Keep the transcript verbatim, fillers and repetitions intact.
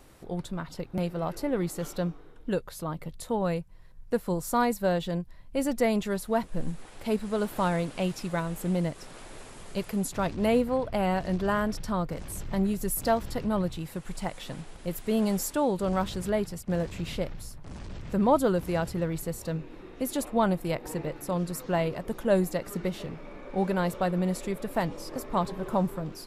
automatic naval artillery system looks like a toy. The full-size version is a dangerous weapon capable of firing eighty rounds a minute. It can strike naval, air and land targets and uses stealth technology for protection. It's being installed on Russia's latest military ships. The model of the artillery system is just one of the exhibits on display at the closed exhibition, organised by the Ministry of Defence as part of a conference